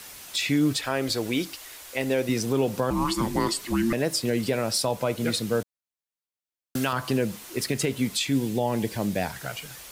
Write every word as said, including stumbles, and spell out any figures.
two times a week. And they're these little burns in the first three minutes. You know, you get on a salt bike and yep. do some burpees. Not going to, it's going to take you too long to come back. Gotcha.